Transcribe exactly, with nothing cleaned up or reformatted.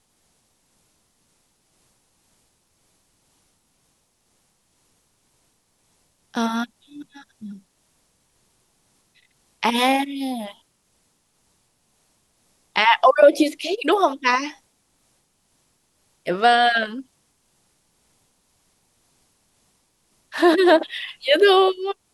À, à, à Oreo cheesecake đúng không ta? Dạ vâng. Dễ thương.